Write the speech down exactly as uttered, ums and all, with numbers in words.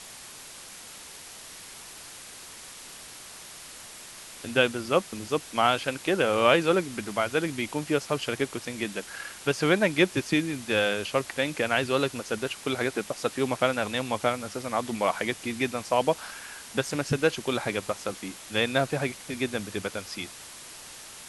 ده بالظبط بالظبط، ما عشان كده عايز اقول لك، مع ذلك بيكون في اصحاب شركات كويسين جدا. بس بما انك جبت سيره شارك تانك، انا عايز اقول لك ما تصدقش كل الحاجات اللي بتحصل فيه. هم فعلا اغنياء، هم فعلا اساسا عندهم حاجات كتير جدا صعبه. بس ما تصدقش كل حاجه بتحصل فيه، لانها في حاجات كتير جدا بتبقى تمثيل.